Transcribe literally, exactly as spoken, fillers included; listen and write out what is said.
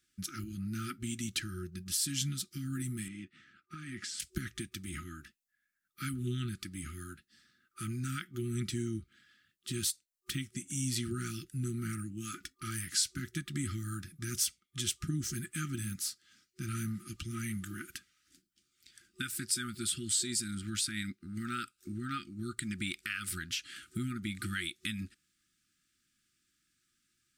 I will not be deterred. The decision is already made. I expect it to be hard. I want it to be hard. I'm not going to just take the easy route no matter what. I expect it to be hard. That's just proof and evidence that I'm applying grit. That fits in with this whole season, as we're saying we're not we're not working to be average. We want to be great. And